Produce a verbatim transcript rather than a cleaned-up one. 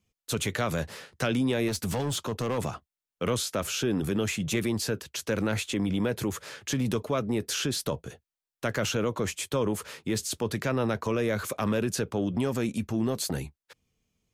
Co ciekawe, ta linia jest wąskotorowa. Rozstaw szyn wynosi dziewięćset czternaście milimetrów, czyli dokładnie trzy stopy. Taka szerokość torów jest spotykana na kolejach w Ameryce Południowej i Północnej.